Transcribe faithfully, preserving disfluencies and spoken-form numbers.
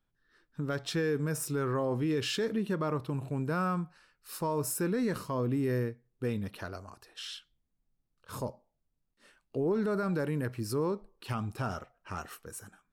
و چه مثل راوی شعری که براتون خوندم فاصله خالی بین کلماتش. خب قول دادم در این اپیزود کمتر حرف بزنم.